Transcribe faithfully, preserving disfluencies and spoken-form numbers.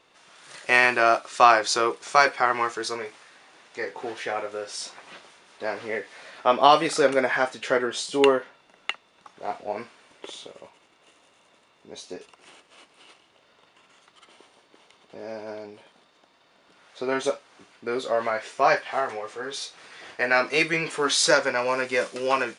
and uh, five. So five power morphers. Let me get a cool shot of this down here. Um, obviously, I'm going to have to try to restore that one. So, missed it. And so there's a, those are my five power morphers. And I'm aiming for seven. I want to get one of